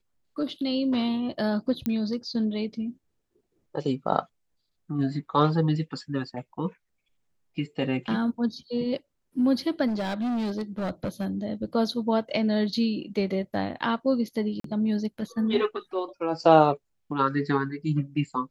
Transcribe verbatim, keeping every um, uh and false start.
कुछ नहीं, मैं अ, कुछ म्यूजिक सुन रही थी। अरे वाह। म्यूजिक, कौन सा म्यूजिक पसंद है वैसे आपको? किस तरह अ, की? मुझे मुझे पंजाबी म्यूजिक बहुत पसंद है, बिकॉज वो बहुत एनर्जी दे देता है। आपको किस तरीके का म्यूजिक पसंद है? मेरे को तो थोड़ा सा पुराने जमाने की हिंदी सॉन्ग